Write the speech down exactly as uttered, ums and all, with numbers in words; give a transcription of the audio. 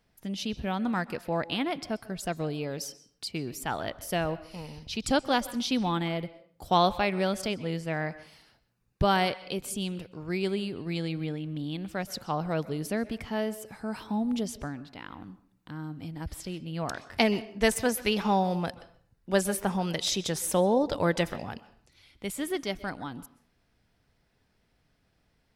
than she put on the market for, and it took her several years to sell it. So mm. she took less than she wanted, qualified real estate loser, but it seemed really, really, really mean for us to call her a loser because her home just burned down um, in upstate New York. And this was the home, was this the home that she just sold or a different one? This is a different one.